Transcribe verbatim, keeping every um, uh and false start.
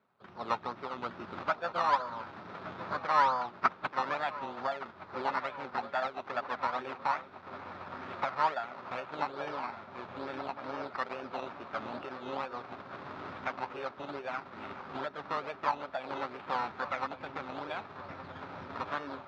por lo que considero un buen título. Aparte otro, otro problema que igual alguna vez he intentado es que la protagonista está sola, o sea, es una niña, es una niña común y corriente que también tiene miedos, está cogido tímida. En otros juegos de este año también hemos visto protagonistas femeninas que son